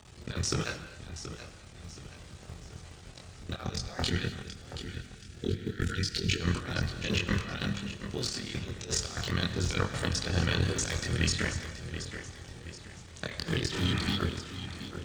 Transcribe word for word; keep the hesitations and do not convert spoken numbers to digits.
and submit, and submit, and submit. Now this document, will be referenced to Jim Brand, and Jim Brand will see that this document has been referenced to him in his activity string. Activities will be